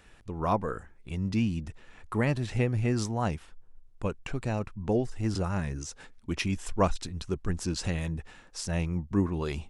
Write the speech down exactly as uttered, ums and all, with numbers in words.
The robber, indeed, granted him his life, but took out both his eyes, which he thrust into the prince's hand, saying brutally,